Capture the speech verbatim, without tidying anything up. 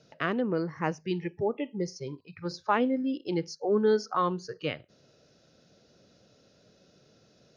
The animal has been reported missing. It was finally in its owner's arms again.